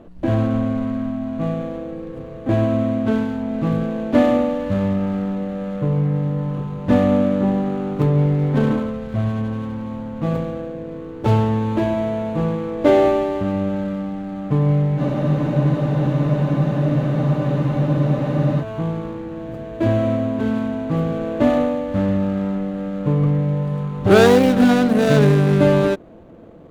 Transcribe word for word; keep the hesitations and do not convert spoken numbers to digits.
Raven-headed